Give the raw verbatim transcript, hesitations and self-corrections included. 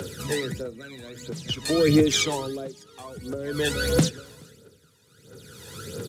Hey, it's uh, Lenny Nice. It's your boy here, Sean Lights Out Merriman.